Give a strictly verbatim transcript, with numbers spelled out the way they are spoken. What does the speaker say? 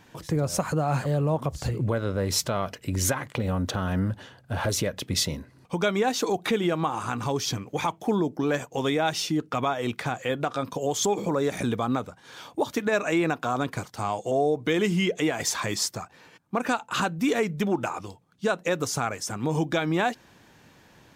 waqtiga saxda ah ee loo qabtay. Whether they start exactly on time uh, has yet to be seen. Hogaamiyaasha oo kaliya ma ahan hawshan waxa ku lug leh odayaashii qabaa'ilka ee dhaqanka oo soo xulaya xildhibaanada. Waqti dheer ayayna qaadan kartaa oo beelihii ayaa is haysta. Marka haddii ay dib u dhacdo yaad eeda saaraysan ma hogaamiyaasha